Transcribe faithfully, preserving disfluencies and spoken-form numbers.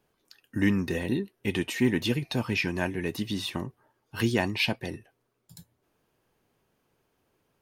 L'une d'elles est de tuer le directeur régional de la division, Ryan Chappell.